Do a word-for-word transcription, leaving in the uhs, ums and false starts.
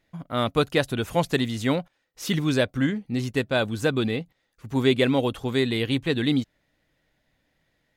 un podcast de France Télévisions. S'il vous a plu, n'hésitez pas à vous abonner. Vous pouvez également retrouver les replays de l'émission.